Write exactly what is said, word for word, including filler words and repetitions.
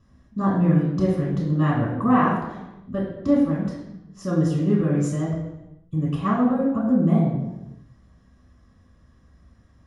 Not merely different in the matter of graft, but different, so Mister Newberry said, in the caliber of the men.